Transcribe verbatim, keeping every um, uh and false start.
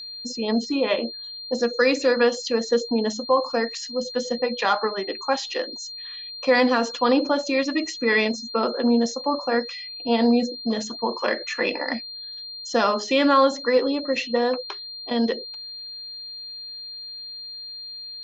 C M C A is a free service to assist municipal clerks with specific job-related questions. Karen has twenty plus years of experience as both a municipal clerk and municipal clerk trainer. So C M L is greatly appreciative and